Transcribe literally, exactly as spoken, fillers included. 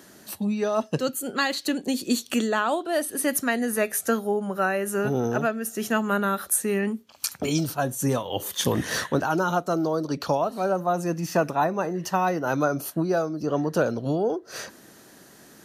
Frühjahr. Dutzendmal stimmt nicht. Ich glaube, es ist jetzt meine sechste Rom-Reise. Mhm. Aber müsste ich nochmal nachzählen. Jedenfalls sehr oft schon. Und Anna hat dann einen neuen Rekord, weil dann war sie ja dieses Jahr dreimal in Italien. Einmal im Frühjahr mit ihrer Mutter in Rom.